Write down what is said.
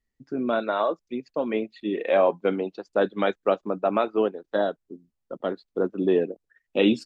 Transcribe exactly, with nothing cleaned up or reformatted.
Em Manaus, principalmente, é obviamente a cidade mais próxima da Amazônia, certo? Da parte brasileira. É isso